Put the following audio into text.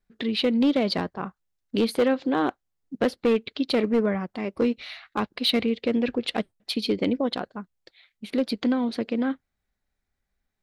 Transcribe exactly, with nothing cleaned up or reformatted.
Nutrition नहीं रह जाता, ये सिर्फ ना बस पेट की चर्बी बढ़ाता है, कोई आपके शरीर के अंदर कुछ अच्छी चीजें नहीं पहुंचाता। इसलिए जितना हो सके ना